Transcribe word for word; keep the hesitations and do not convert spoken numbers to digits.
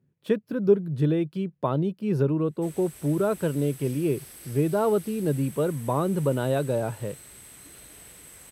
चित्रदुर्ग जिले की पानी की जरूरतों को पूरा करने के लिए वेदावती नदी पर बांध बनाया गया है।